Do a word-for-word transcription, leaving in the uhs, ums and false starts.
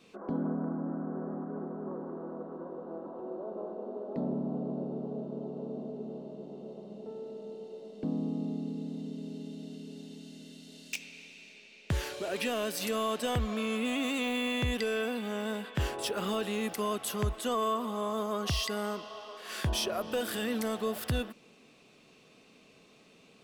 مگه از یادم میره چه حالی با تو داشتم، شب بخیر نگفته